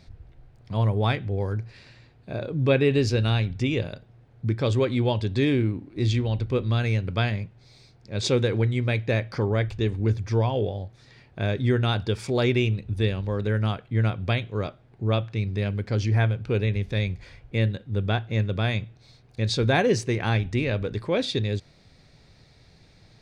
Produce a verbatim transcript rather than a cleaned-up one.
on a whiteboard, uh, but it is an idea, because what you want to do is you want to put money in the bank uh, so that when you make that corrective withdrawal, uh, you're not deflating them, or they're not you're not bankrupting them because you haven't put anything in the ba- in the bank. And so that is the idea. But the question is,